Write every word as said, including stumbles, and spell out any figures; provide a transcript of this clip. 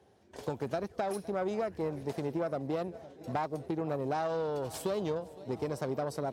Concretar esta última viga que en definitiva también va a cumplir un anhelado sueño de quienes habitamos en la